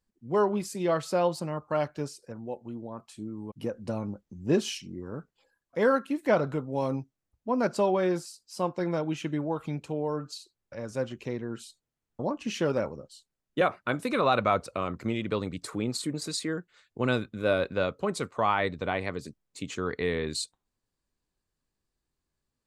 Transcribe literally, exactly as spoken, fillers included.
where we see ourselves in our practice and what we want to get done this year. Eric, you've got a good one, one that's always something that we should be working towards as educators. Why don't you share that with us? Yeah, I'm thinking a lot about um, community building between students this year. One of the, the points of pride that I have as a teacher is